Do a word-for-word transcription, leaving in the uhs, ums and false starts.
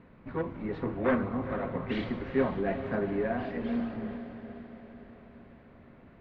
Y eso es bueno, ¿no?, para cualquier institución. La estabilidad es